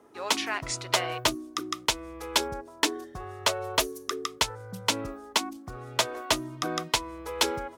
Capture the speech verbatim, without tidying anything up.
Your tracks today.